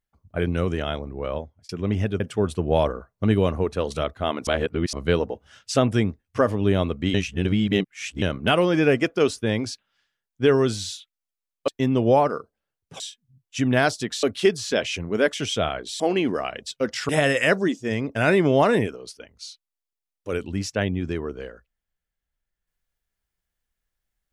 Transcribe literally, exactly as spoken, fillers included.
I didn't know the island well. I said, let me head, to, head towards the water. Let me go on hotels dot com and I hit Louis available. Something preferably on the beach. Not only did I get those things, there was in the water, gymnastics, a kids session with exercise, pony rides, a tra- had everything. And I didn't even want any of those things. But at least I knew they were there.